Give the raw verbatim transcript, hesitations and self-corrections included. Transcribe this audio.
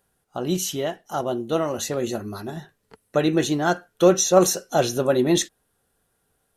Alícia abandona la seva germana per imaginar tots els esdeveniments.